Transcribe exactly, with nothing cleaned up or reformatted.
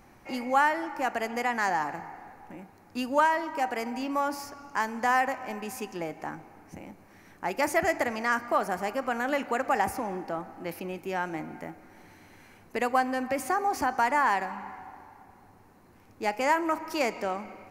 igual que aprender a nadar, ¿sí? Igual que aprendimos a andar en bicicleta, ¿sí? Hay que hacer determinadas cosas, hay que ponerle el cuerpo al asunto, definitivamente. Pero cuando empezamos a parar y a quedarnos quietos,